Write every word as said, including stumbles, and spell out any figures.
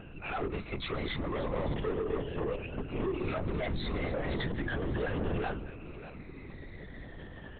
how the situation evolved. Not that serious, because